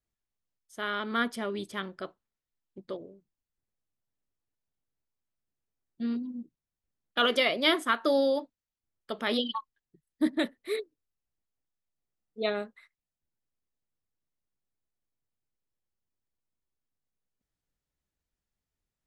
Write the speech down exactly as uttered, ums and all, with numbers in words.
sama Jawi Cangkep itu. Hmm. Kalau ceweknya satu, kebayang. Ya,